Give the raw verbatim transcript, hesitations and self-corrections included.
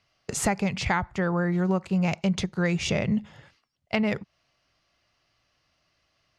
second chapter where you're looking at integration. And it